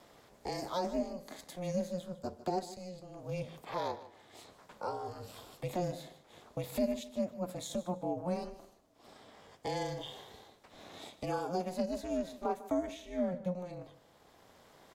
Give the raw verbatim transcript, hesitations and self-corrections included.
And I think, to me, this is the best season we have had. Um, because we finished it with a Super Bowl win. And, you know, like I said, this was my first year doing